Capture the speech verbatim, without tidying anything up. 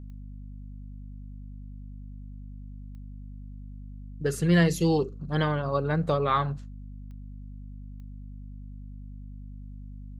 بس مين هيسوق، انا ولا ولا انت ولا عمرو؟